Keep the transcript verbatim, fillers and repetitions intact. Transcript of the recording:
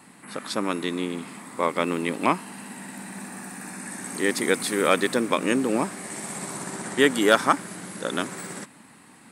saksaman dini baganun yunga ye tiga tu adetan bangyen dunga ye giya ha dana